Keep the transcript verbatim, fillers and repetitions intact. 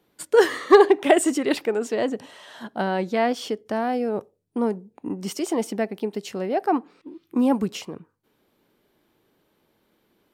Катя Терешко на связи. Я считаю, ну, действительно себя каким-то человеком необычным.